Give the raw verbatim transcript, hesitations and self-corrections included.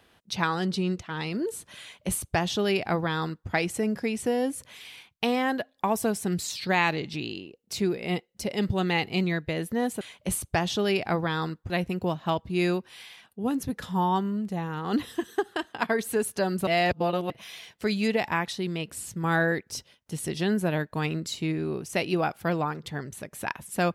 challenging times, especially around price increases, and also some strategy to to implement in your business, especially around what I think will help you once we calm down our systems, for you to actually make smart decisions that are going to set you up for long-term success. So